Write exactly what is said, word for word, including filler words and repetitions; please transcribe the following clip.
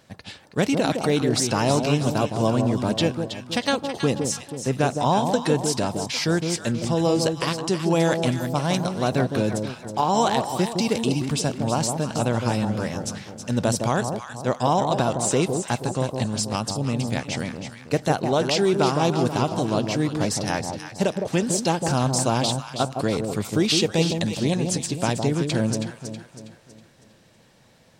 Ready to upgrade your style game without blowing your budget? Check out Quince. They've got all the good stuff, shirts and polos, activewear, and fine leather goods, all at fifty to eighty percent less than other high-end brands. And the best part? They're all about safe, ethical, and responsible manufacturing. Get that luxury vibe without the luxury price tag. Hit up quince.com slash upgrade for free shipping and three sixty-five day returns.